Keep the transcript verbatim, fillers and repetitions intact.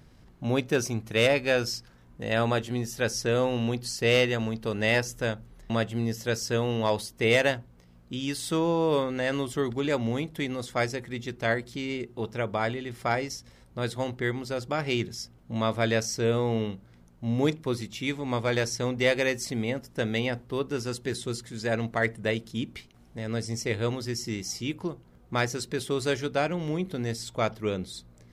muitas entregas, é uma administração muito séria, muito honesta, uma administração austera, e isso, né, nos orgulha muito e nos faz acreditar que o trabalho ele faz nós rompermos as barreiras. Uma avaliação muito positiva, uma avaliação de agradecimento também a todas as pessoas que fizeram parte da equipe, né? Nós encerramos esse ciclo, mas as pessoas ajudaram muito nesses quatro anos.